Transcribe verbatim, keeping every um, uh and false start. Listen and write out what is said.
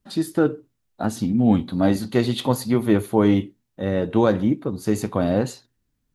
Artista, assim, muito, mas o que a gente conseguiu ver foi é, Dua Lipa, não sei se você conhece.